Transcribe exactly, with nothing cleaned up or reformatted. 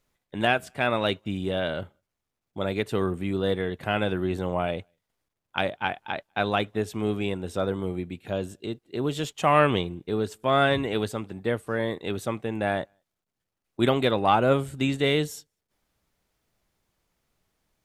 And that's kind of like the uh, when I get to a review later, kind of the reason why I, I, I, I like this movie and this other movie, because it, it was just charming. It was fun. It was something different. It was something that we don't get a lot of these days.